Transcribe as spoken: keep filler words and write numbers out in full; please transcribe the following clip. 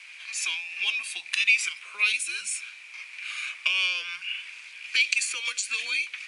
some wonderful goodies and prizes. Um, thank you so much, Zoe.